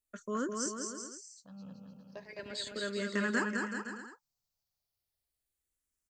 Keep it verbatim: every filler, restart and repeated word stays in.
فولس عشان ده حاجة مشهورة بيها كندا.